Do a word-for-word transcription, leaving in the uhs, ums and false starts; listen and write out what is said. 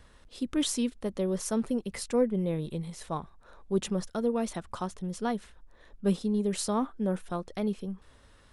He perceived that there was something extraordinary in his fall, which must otherwise have cost him his life, but he neither saw nor felt anything.